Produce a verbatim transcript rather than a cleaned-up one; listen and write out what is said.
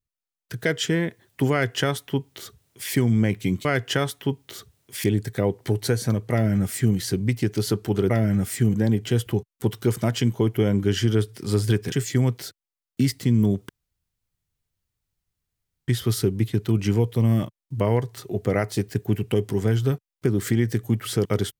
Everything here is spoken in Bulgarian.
Така че това е част от филммейкинг. Това е част от или така, от процеса на правене на филми. Събитията са подредени на филми. Ден и често по такъв начин, който е ангажиращ за зрителя. Че филмът истинно описва събитията от живота на Бауърд, операциите, които той провежда, педофилите, които са арестувани,